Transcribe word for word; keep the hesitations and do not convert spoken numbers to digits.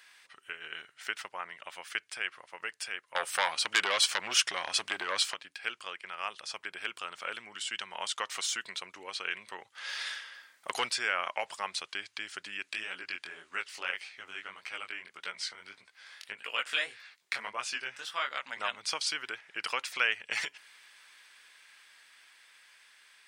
øh, fedtforbrænding, og for fedttab, og for vægttab, og for, så bliver det også for muskler, og så bliver det også for dit helbred generelt, og så bliver det helbredende for alle mulige sygdomme, og også godt for psyken, som du også er inde på. Og grund til at opremse det, det er fordi, at det er lidt et uh, red flag. Jeg ved ikke, hvad man kalder det egentlig på dansk. En, en, et rødt flag? Kan man bare sige det? Det tror jeg godt, man Nå, kan. Nå, men så siger vi det. Et rødt flag.